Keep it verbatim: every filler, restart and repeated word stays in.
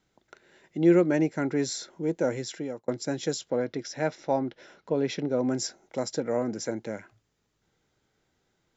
In Europe, many countries with a history of consensus politics have formed coalition governments clustered around the centre.